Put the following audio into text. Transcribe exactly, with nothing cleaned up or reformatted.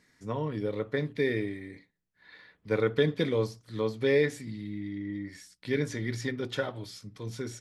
¿no? Y de repente, de repente los, los ves y quieren seguir siendo chavos. Entonces,